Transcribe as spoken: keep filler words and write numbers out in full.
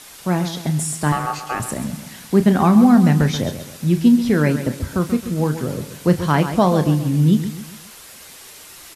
Fresh and stylish dressing. With an Armoire membership, you can curate the perfect wardrobe with high-quality, unique